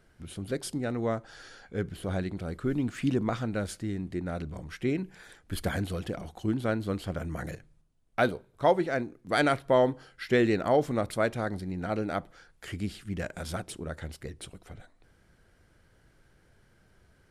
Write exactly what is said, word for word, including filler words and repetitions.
bis zum sechsten Januar, äh, bis zur Heiligen Drei Königen. Viele machen das, den, den Nadelbaum stehen. Bis dahin sollte er auch grün sein, sonst hat er einen Mangel. Also, kaufe ich einen Weihnachtsbaum, stelle den auf und nach zwei Tagen sind die Nadeln ab, kriege ich wieder Ersatz oder kann das Geld zurückverlangen.